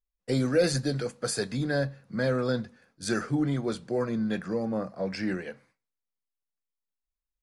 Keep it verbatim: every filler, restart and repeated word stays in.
A resident of Pasadena, Maryland, Zerhouni was born in Nedroma, Algeria.